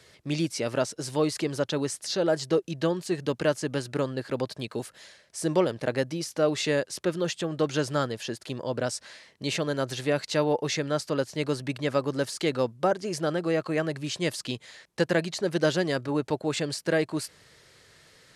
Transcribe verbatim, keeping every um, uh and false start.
Milicja wraz z wojskiem zaczęły strzelać do idących do pracy bezbronnych robotników. Symbolem tragedii stał się z pewnością dobrze znany wszystkim obraz. Niesione na drzwiach ciało osiemnastoletniego Zbigniewa Godlewskiego, bardziej znanego jako Janek Wiśniewski. Te tragiczne wydarzenia były pokłosiem strajku